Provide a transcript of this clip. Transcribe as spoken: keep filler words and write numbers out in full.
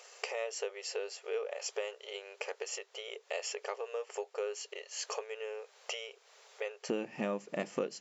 care services will expand in capacity as the government focus its community mental health efforts